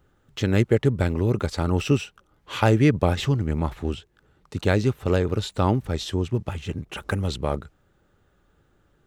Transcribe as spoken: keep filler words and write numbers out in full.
چنئی پیٹھٕ بنگلور گژھان اوسُس ،ہاے وے باسیوٚو نہٕ مےٚ محفوظ تکیاز فلایی اورس تام پھسیوس بہٕ بجن ٹرکن منز باگ ۔